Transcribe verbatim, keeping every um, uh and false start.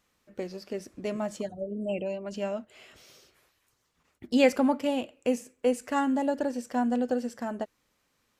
pesos, que es demasiado dinero, demasiado. Y es como que es escándalo tras escándalo tras escándalo.